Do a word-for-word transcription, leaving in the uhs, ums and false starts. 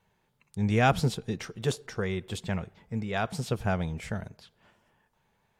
In the absence of it, just trade, just generally, in the absence of having insurance,